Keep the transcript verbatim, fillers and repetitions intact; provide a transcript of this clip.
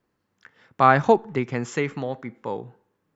but I hope they can save more people